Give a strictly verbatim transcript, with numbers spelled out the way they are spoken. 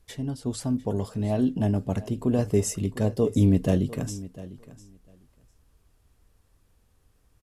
En relleno se usan por lo general nanopartículas de silicato y metálicas.